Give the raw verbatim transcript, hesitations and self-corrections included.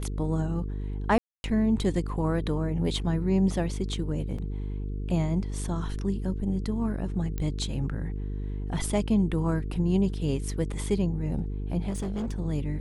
below, I return to the corridor in which my rooms are situated and softly open the door of my bedchamber. A second door communicates with the sitting room and has a ventilator